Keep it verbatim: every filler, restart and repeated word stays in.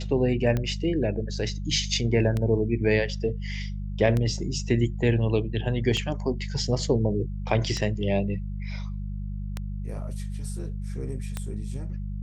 dolayı gelmiş değiller de mesela işte iş için gelenler olabilir veya işte gelmesini istediklerin olabilir. Hani göçmen politikası nasıl olmalı kanki sence yani? Ya açıkçası şöyle bir şey söyleyeceğim.